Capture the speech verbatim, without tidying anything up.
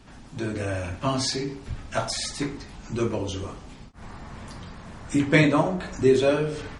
de la pensée artistique de Borduas. Il peint donc des œuvres